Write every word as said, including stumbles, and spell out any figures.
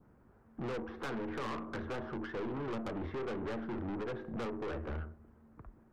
No obstant això, es va succeint l'aparició de diversos llibres del poeta.